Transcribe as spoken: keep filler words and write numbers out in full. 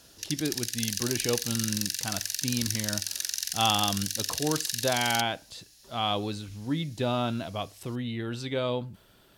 keep it with the British Open kind of theme here. Um, a course that uh, was redone about three years ago.